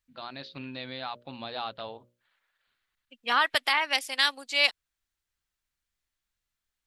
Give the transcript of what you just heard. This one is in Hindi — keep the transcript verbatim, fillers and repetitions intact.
गाने सुनने में आपको मजा आता हो। यार पता है वैसे ना मुझे